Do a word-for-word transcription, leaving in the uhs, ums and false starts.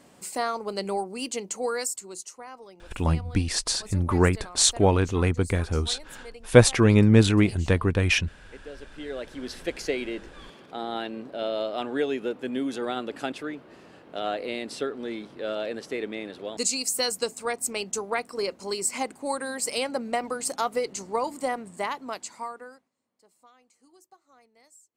Found when the Norwegian tourist who was traveling with like beasts in great, squalid labor ghettos, festering in misery and degradation. It does appear like he was fixated on uh, on really the, the news around the country, uh, and certainly uh, in the state of Maine as well. The chief says the threats made directly at police headquarters and the members of it drove them that much harder to find who was behind this.